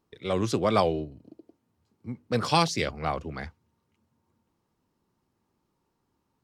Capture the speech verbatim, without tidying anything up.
เรารู้สึกว่าเราเป็นข้อเสียของเราถูกไหม